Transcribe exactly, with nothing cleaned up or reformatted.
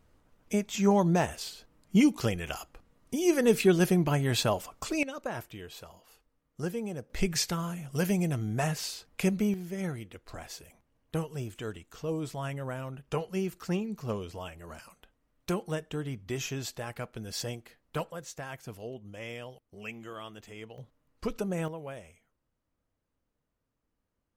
It's your mess. You clean it up. Even if you're living by yourself, clean up after yourself. Living in a pigsty, living in a mess, can be very depressing. Don't leave dirty clothes lying around. Don't leave clean clothes lying around. Don't let dirty dishes stack up in the sink. Don't let stacks of old mail linger on the table. Put the mail away.